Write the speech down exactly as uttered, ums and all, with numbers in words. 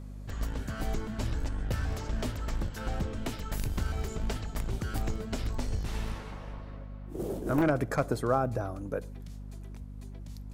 I'm gonna have to cut this rod down, but